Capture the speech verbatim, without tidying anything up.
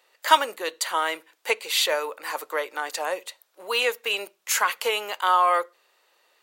Come in good time, pick a show and have a great night out. We have been tracking our